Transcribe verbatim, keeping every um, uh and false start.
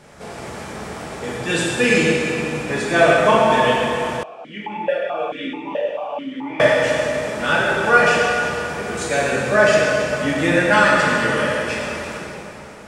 If this feed has got a pump in it, you would definitely edge, not a depression. If it's got a depression, you get a notch in your edge.